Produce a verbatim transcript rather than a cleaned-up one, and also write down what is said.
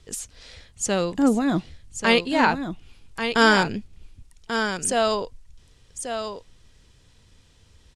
So oh wow, so I, yeah, oh, wow. I um yeah. um so so